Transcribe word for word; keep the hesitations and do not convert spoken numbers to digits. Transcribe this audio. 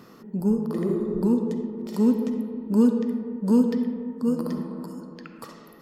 Gut, gut, gut, gut, gut, gut, gut.